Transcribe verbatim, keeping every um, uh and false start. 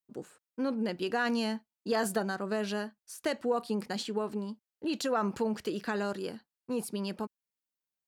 Nudne bieganie, jazda na rowerze, step walking na siłowni. Liczyłam punkty i kalorie. Nic mi nie pomogło.